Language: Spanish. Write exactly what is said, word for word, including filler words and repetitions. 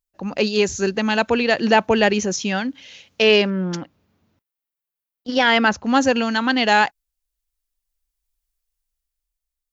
como, y ese es el tema de la, polar, la polarización, eh, y además cómo hacerlo de una manera